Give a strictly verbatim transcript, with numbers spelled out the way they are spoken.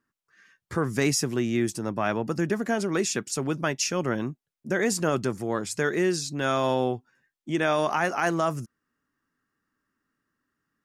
pervasively used in the Bible, but they're different kinds of relationships. So with my children, there is no divorce. There is no, you know, I, I love